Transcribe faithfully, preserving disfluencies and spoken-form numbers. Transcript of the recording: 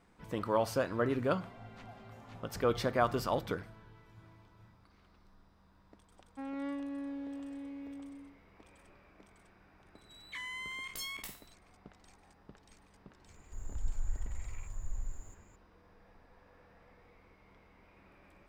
I think we're all set and ready to go. Let's go check out this altar.